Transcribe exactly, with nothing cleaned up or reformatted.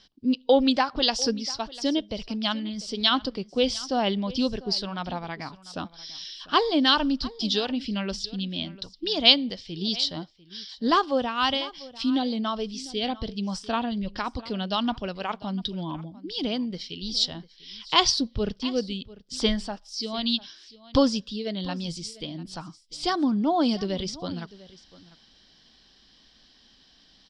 o mi dà quella soddisfazione perché mi hanno insegnato che questo è il motivo per cui sono una brava ragazza. Allenarmi tutti i giorni fino allo sfinimento mi rende felice. Lavorare fino alle nove di sera per dimostrare al mio capo che una donna può lavorare quanto un uomo mi rende felice. È supportivo di sensazioni positive nella mia esistenza. Siamo noi a dover rispondere a